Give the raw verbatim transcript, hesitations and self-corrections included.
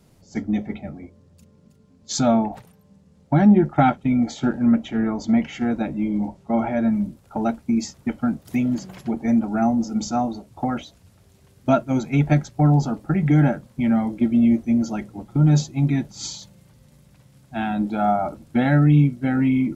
significantly. So when you're crafting certain materials, make sure that you go ahead and collect these different things within the realms themselves, of course. But those Apex portals are pretty good at, you know, giving you things like Lacunas ingots and uh, very, very